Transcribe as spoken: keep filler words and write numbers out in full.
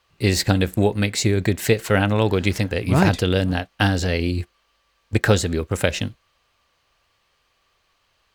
is kind of what makes you a good fit for analog, or do you think that you've right. had to learn that as a because of your profession?